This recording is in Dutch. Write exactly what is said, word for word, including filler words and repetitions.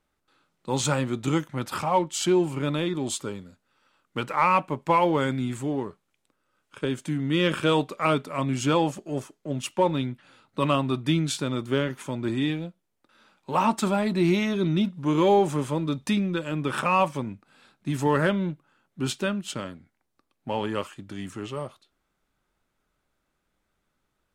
Dan zijn we druk met goud, zilver en edelstenen, met apen, pauwen en ivoor. Geeft u meer geld uit aan uzelf of ontspanning dan aan de dienst en het werk van de Heere? Laten wij de Heere niet beroven van de tiende en de gaven die voor hem bestemd zijn. Maleachi drie vers acht.